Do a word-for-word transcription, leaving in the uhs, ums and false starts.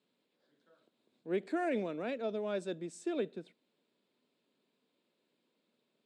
Recurring one, right? Otherwise, it'd be silly to... Th